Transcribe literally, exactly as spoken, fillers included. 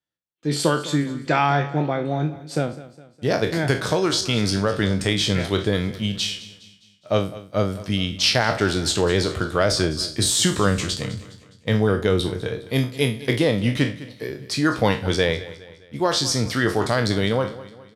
they start to die one by one. So yeah, the, yeah. the color schemes and representations yeah. within each of of the chapters of the story as it progresses is super interesting, and where it goes with it. And, and again, you could, to your point, Jose, you watch this thing three or four times and go, you know what?